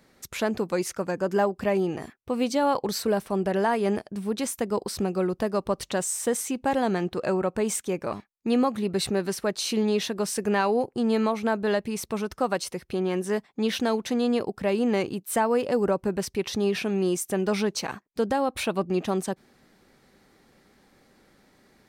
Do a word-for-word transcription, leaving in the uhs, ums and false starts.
sprzętu wojskowego dla Ukrainy, powiedziała Ursula von der Leyen dwudziestego ósmego lutego podczas sesji Parlamentu Europejskiego. Nie moglibyśmy wysłać silniejszego sygnału i nie można by lepiej spożytkować tych pieniędzy niż na uczynienie Ukrainy i całej Europy bezpieczniejszym miejscem do życia, dodała przewodnicząca